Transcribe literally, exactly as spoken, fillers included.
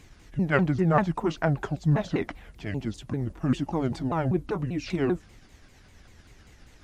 condemned as inadequate and cosmetic changes to bring the protocol into line with W H O.